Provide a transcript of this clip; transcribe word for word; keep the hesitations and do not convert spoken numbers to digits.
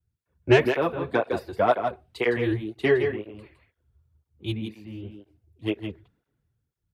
Next up, we've got the Scott Terry Terry E D C